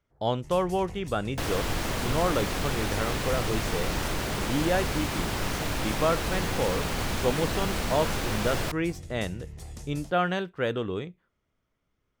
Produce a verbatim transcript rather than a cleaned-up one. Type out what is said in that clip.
অন্তঃৱৰ্তী বাণিজ্যত পুনৰ লক্ষ্য নিৰ্ধাৰণ কৰা হৈছে D I P T department for promotion of industries and internal ট্ৰেডলৈ